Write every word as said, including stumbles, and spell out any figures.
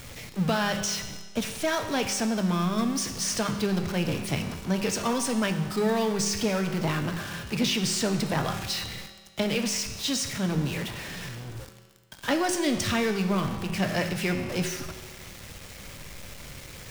But it felt like some of the moms stopped doing the play date thing. Like it's almost like my girl was scary to them because she was so developed. And it was just kind of weird. I wasn't entirely wrong because uh, if you're, if,